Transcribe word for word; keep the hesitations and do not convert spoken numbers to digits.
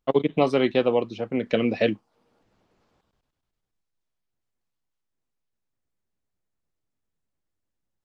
وجهة نظري كده برضو، شايف ان الكلام ده حلو.